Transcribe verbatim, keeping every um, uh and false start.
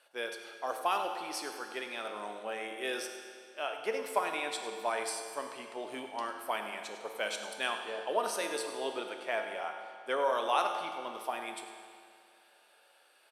that our final piece here for getting out of our own way is uh, getting financial advice from people who aren't financial professionals. Now, yeah. I want to say this with a little bit of a caveat. There are a lot of people in the financial